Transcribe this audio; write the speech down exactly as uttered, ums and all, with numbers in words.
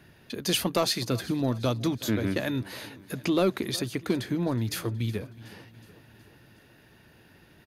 Het is fantastisch dat humor dat doet. Mm-hmm. Weet je? En het leuke is dat je kunt humor niet verbieden.